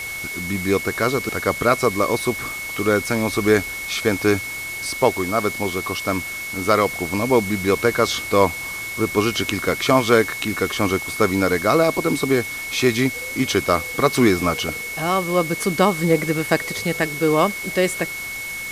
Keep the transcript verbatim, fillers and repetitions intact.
bibliotekarza to taka praca dla osób, które cenią sobie święty spokój, nawet może kosztem zarobków, no bo bibliotekarz to wypożyczy kilka książek, kilka książek ustawi na regale, a potem sobie siedzi i czyta, pracuje znaczy. O, byłoby cudownie, gdyby faktycznie tak było. I to jest tak